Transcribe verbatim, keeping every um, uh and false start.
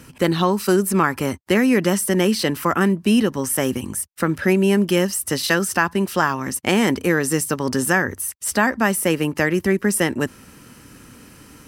then Whole Foods Market. They're your destination for unbeatable savings. From premium gifts to show-stopping flowers and irresistible desserts. Start by saving thirty-three percent with